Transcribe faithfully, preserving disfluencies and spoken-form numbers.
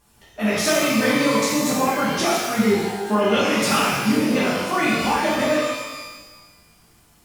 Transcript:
An exciting radio exclusive offer just for you. For a limited time, you can get a free pocket pivot